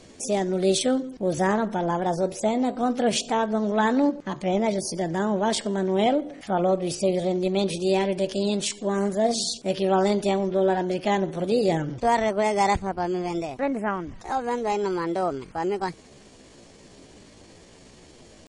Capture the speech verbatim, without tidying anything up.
Se Anuleixo usaram palavras obscenas contra o Estado angolano. Apenas o cidadão Vasco Manuel falou dos seus rendimentos diários de quinhentos kwanzas, equivalente a um dólar americano por dia. Tu arregula garrafa para me vender. Vendes aonde? Eu vendo aí no Mandome, para mim.